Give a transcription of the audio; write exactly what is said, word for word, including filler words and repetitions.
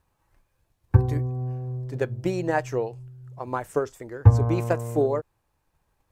to, to the B natural on my first finger. So B flat four,